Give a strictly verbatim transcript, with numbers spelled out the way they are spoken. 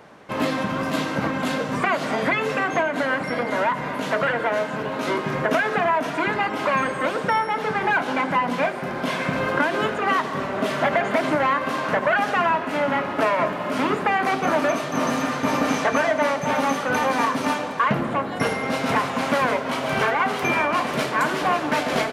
さあ、続いて登場するのは所沢市立所沢中学校吹奏楽部の皆さんです。こんにちは。私たちは所沢中学校吹奏楽部です。所沢中学校では挨拶、合唱、ボランティアをさんぼん立て